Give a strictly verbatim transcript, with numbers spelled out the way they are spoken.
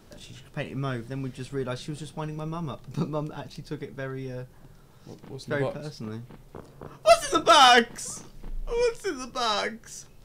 She painted mauve. Then we just realised she was just winding my mum up. But mum actually took it very, uh, what, what's very in the box? personally. What's in the bags? What's in the bags?